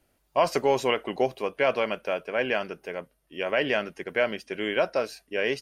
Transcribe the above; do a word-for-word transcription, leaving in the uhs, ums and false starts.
Aastakoosolekul kohtuvad peatoimetajate väljaandetega ja väljaandetega peaminister Jüri Ratas ja Eesti